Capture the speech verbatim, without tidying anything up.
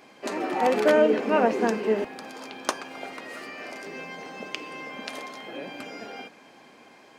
Esto va bastante.